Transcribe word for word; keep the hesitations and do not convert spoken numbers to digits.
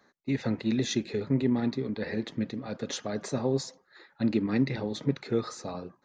Die evangelische Kirchengemeinde unterhält mit dem Albert-Schweitzer-Haus ein Gemeindehaus mit Kirchsaal.